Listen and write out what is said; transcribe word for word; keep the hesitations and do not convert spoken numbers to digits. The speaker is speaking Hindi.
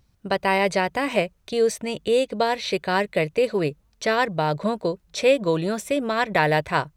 बताया जाता है कि उसने एक बार शिकार करते हुए चार बाघों को छह गोलियों से मार डाला था।